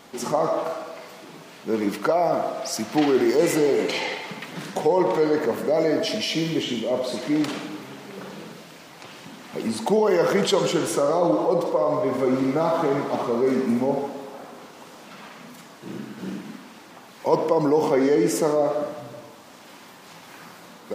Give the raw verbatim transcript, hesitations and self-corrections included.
יצחק ורבקה, סיפור אליעזר, כל פרק כ"ד, שישים ושבעה פסוקים. האזכור היחיד שם של שרה הוא עוד פעם ב"וינחם אחרי אמו". עוד פעם לא חיי שרה.